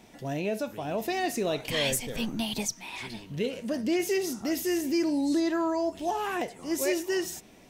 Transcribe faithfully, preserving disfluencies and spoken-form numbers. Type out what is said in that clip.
playing as a Final Fantasy-like character. Guys, I think Nate is mad. The, but this is this is the literal plot. This Wait. is this.